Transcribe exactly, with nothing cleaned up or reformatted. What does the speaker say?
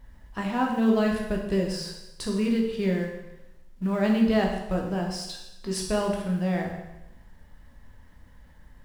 I have no life but this, to lead it here, nor any death but lest, dispelled from there.